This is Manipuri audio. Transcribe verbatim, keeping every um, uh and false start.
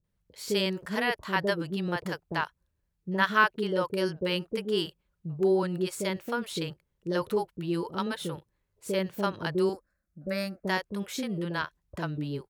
ꯁꯦꯟ ꯈꯔ ꯊꯥꯗꯕꯒꯤ ꯃꯊꯛꯇ, ꯅꯍꯥꯛꯀꯤ ꯂꯣꯀꯦꯜ ꯕꯦꯡꯛꯇꯒꯤ ꯕꯣꯟꯗꯒꯤ ꯁꯦꯟꯐꯝꯁꯤꯡ ꯂꯧꯊꯣꯛꯄꯤꯌꯨ ꯑꯃꯁꯨꯡ ꯁꯦꯟꯐꯝ ꯑꯗꯨ ꯕꯦꯡꯛꯇ ꯇꯨꯡꯁꯤꯟꯗꯨꯅ ꯊꯝꯕꯤꯌꯨ꯫